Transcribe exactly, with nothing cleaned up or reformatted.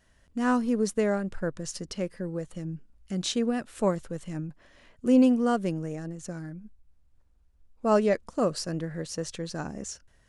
Now he was there on purpose to take her with him, and she went forth with him, leaning lovingly on his arm, while yet close under her sister's eyes.